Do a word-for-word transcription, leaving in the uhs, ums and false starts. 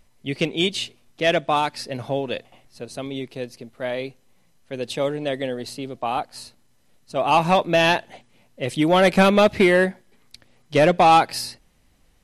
You can each get a box and hold it. So some of you kids can pray for the children. They're going to receive a box. So I'll help Matt. If you want to come up here, get a box.